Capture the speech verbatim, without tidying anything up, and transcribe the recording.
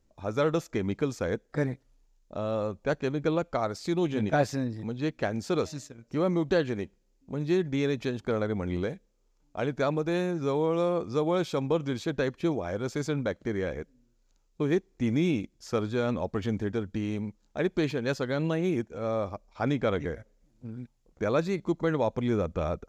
Hazardous chemicals आहेत. Correct. त्या केमिकलला carcinogenic म्हणजे कॅन्सरस किंवा म्युटॅजेनिक म्हणजे डी एन ए चेंज करणारे म्हणलेलं आहे. आणि त्यामध्ये जवळ जवळ शंभर दीडशे टाईपचे व्हायरसेस अँड बॅक्टेरिया आहेत. सो हे तिन्ही सर्जन, ऑपरेशन थिएटर टीम आणि पेशंट या सगळ्यांनाही हानिकारक आहे. त्याला जी इक्विपमेंट वापरली जातात